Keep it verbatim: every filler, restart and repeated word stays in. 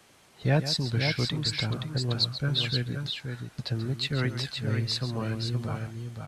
Yeltsin was shooting star and was persuaded that a meteorite lay somewhere nearby.